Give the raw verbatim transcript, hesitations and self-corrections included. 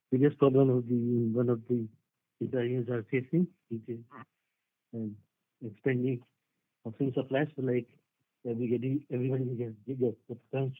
biggest problem of the one of the Italians are facing, which is um, expanding oxygen supplies. So like everybody, everybody gets bigger. The plants